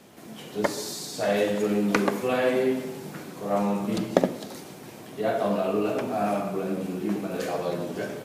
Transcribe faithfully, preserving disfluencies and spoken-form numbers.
Terus saya join Jurfly kurang lebih ya tahun lalu lah, uh, bulan Juli, bukan dari awal juga.